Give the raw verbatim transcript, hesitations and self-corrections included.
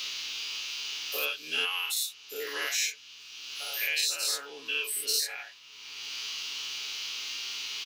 but not the Russian. Okay, so that's what we'll do for this guy.